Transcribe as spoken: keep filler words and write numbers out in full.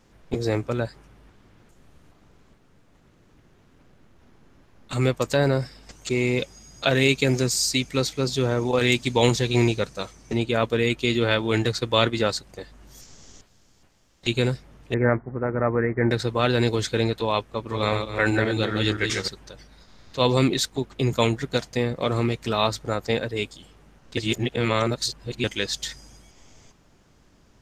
Example है। हमें पता है ना कि अरे के अंदर सी प्लस प्लस जो है वो अरे की बाउंड चेकिंग नहीं करता, यानी कि आप अरे के जो है वो इंडेक्स से बाहर भी जा सकते हैं, ठीक है ना। लेकिन आपको पता अगर आप अरे के इंडेक्स से बाहर जाने की कोशिश करेंगे तो आपका प्रोग्राम रन में गड़बड़ जनरेट कर सकता है। तो अब हम इसको इनकाउंटर करते हैं और हम एक क्लास बनाते हैं अरे की, कि मान लिस्ट।